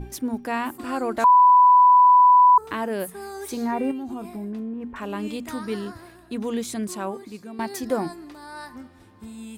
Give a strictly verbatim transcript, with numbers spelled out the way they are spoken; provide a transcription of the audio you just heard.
स्मुकआ भारतआव आरो सिङारि महर बुमिननि फालांगि थुबिल इभ'ल्युशन्सआव बिगोमाथि दं।